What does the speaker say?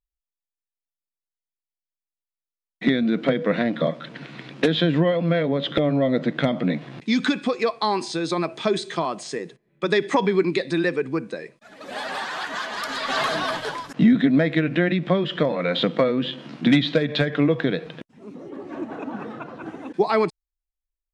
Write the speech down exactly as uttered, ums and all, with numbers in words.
In the paper Hancock. This is Royal Mail. What's going wrong at the company? You could put your answers on a postcard, Sid, but they probably wouldn't get delivered, would they? You could make it a dirty postcard, I suppose. At least they'd take a look at it. Well, I want